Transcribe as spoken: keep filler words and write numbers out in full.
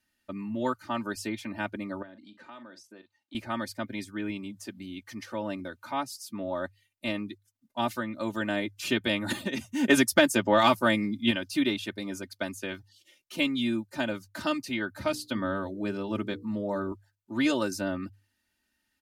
a more conversation happening around e-commerce, that e-commerce companies really need to be controlling their costs more, and offering overnight shipping is expensive, or offering, you know, two-day shipping is expensive. Can you kind of come to your customer with a little bit more realism